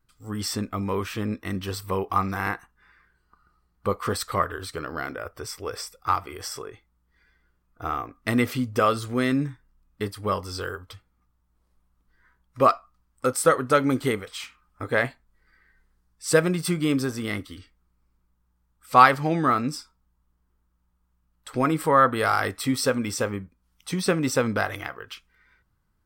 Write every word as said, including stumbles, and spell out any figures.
recent emotion and just vote on that. But Chris Carter is going to round out this list, obviously. Um, and if he does win, it's well-deserved. But let's start with Doug Mientkiewicz, okay? seventy-two games as a Yankee. Five home runs. twenty-four R B I, two seventy-seven, two seventy-seven batting average.